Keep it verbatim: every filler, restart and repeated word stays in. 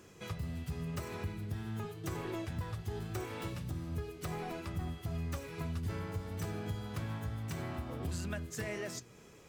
Uzmet ceļas